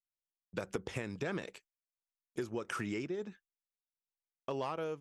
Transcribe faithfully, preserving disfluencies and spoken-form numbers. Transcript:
that the pandemic is what created a lot of